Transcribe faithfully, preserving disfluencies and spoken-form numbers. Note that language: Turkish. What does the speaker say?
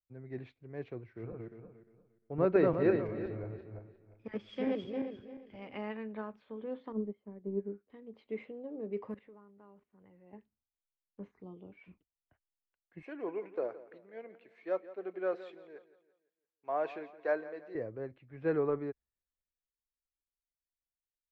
kendimi geliştirmeye çalışıyorum. Ona da ihtiyaç var mesela. Ya şey, e, eğer rahatsız oluyorsan dışarıda yürürken hiç düşündün mü bir koşu bandı alsan eve? Nasıl olur? Güzel olur da bilmiyorum ki fiyatları biraz şimdi maaşı gelmedi ya belki güzel olabilir.